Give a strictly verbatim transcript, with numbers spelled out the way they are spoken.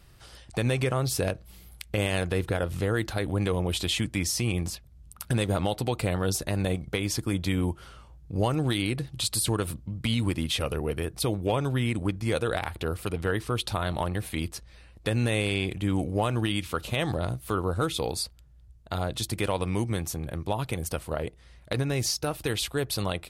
Then they get on set, and they've got a very tight window in which to shoot these scenes. And they've got multiple cameras, and they basically do one read just to sort of be with each other with it. So one read with the other actor for the very first time on your feet. Then they do one read for camera for rehearsals, uh, just to get all the movements and, and blocking and stuff right. And then they stuff their scripts in like